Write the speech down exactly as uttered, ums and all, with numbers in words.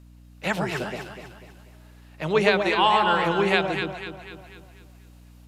Everything. And we have the honor and we have the